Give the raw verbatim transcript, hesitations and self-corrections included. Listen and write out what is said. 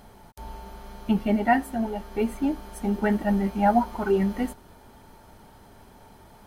En general según la especie, se encuentran desde aguas corrientes.